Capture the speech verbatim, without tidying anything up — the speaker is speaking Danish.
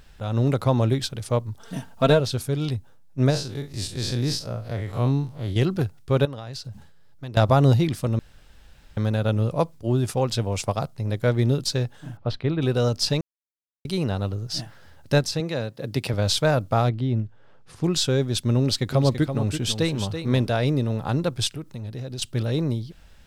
Der er nogen, der kommer og løser det for dem. Ja. Og der er der selvfølgelig en masse specialister, der kan komme og hjælpe på den rejse. Men der er bare noget helt fundamentalt. Men er der noget opbrud i forhold til vores forretning, der gør, vi er nødt til ja. at skille det lidt ad og tænke ikke en anderledes. Ja. Der tænker jeg, at det kan være svært bare at give en fuld service med nogen, der skal komme skal og bygge nogle bygge systemer, nogle systemer, men der er egentlig nogle andre beslutninger, det her det spiller ind i.